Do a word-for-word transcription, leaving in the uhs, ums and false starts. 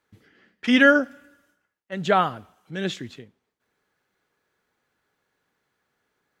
Peter and John, ministry team.